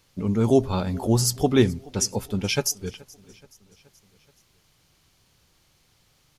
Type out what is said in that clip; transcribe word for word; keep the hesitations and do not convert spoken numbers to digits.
und Europa ein großes Problem, das oft unterschätzt wird.